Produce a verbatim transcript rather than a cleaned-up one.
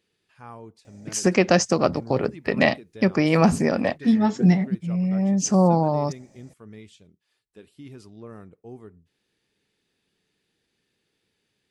続けた人が残るってね、よく言いますよね。言いますね。えー、そう。